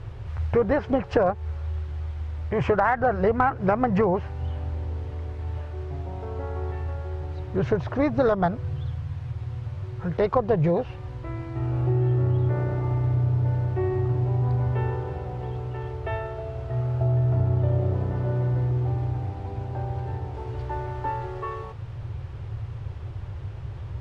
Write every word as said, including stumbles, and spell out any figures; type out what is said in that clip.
To this mixture, you should add the lemon, lemon juice. You should squeeze the lemon and take out the juice.